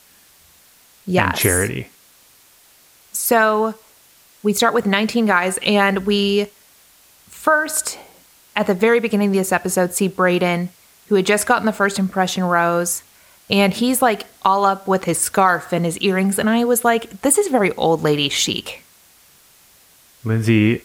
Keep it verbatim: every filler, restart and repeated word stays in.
yes. and charity. So we start with nineteen guys, and we first, at the very beginning of this episode, see Brayden, who had just gotten the first impression rose, and he's like all up with his scarf and his earrings, and I was like, this is very old lady chic. Lindsay